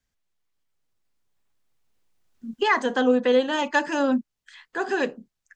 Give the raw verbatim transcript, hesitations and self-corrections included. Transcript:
พี่อาจจะตะลุยไปเรื่อยๆก็คือก็คือ